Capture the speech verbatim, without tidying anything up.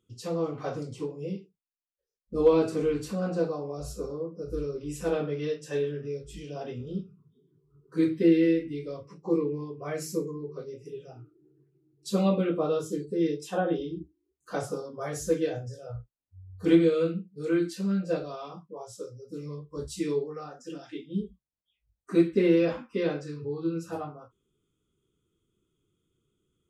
이 청함을 받은 경우에 너와 저를 청한 자가 와서 너더러 이 사람에게 자리를 내어 주리라 하리니 그때에 네가 부끄러워 말 속으로 가게 되리라. 청함을 받았을 때에 차라리 가서 말석에 앉으라. 그러면 너를 청한 자가 와서 너더러 어찌어 올라 앉으라 하리니 그때에 함께 앉은 모든 사람 앞